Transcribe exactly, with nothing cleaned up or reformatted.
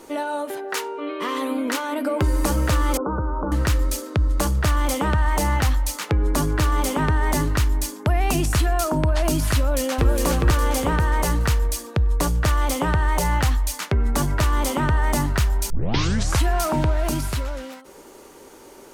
Love, I don't wanna go. Waste your, waste your love.